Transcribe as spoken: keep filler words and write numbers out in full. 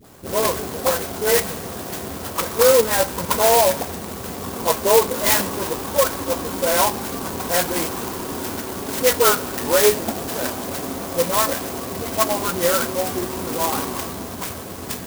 Well, twenty-six, the crew has control of both ends of the foot of the sail, and the skipper raises the sail. So Norman, you can come over here and hold these two on.